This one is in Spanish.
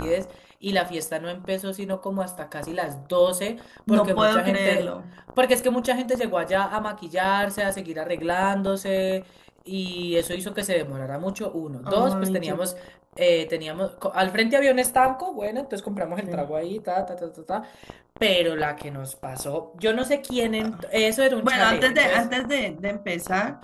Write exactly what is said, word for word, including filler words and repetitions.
y la fiesta no empezó sino como hasta casi las doce, No porque puedo mucha gente, creerlo. porque es que mucha gente llegó allá a maquillarse, a seguir arreglándose y eso hizo que se demorara mucho. Uno, dos, pues Ay, qué... teníamos, eh, teníamos, co- al frente había un estanco, bueno, entonces compramos el Sí. trago ahí, ta, ta, ta, ta, ta, pero la que nos pasó, yo no sé quién, ent- eso era un Bueno, chalet, antes de, entonces, antes de, de empezar.